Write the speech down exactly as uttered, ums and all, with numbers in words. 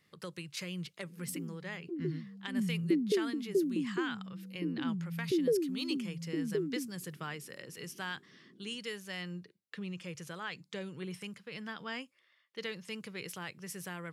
there'll be change every single day. Mm-hmm. And I think the challenges we have in our profession as communicators and business advisors is that leaders and communicators alike don't really think of it in that way. They don't think of it as like, this is our